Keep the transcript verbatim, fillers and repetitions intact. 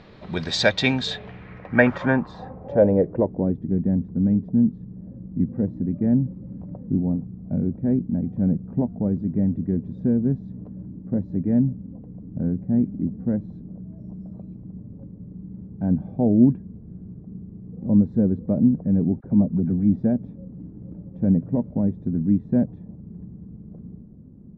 with the settings, maintenance, turning it clockwise to go down to the maintenance. You press it again, we want OK, now you turn it clockwise again to go to service, press again, OK, you press and hold on the service button and it will come up with a reset. Turn it clockwise to the reset,